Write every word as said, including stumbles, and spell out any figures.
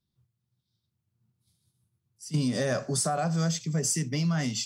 Sim, é, o Saraiva eu acho que vai ser bem mais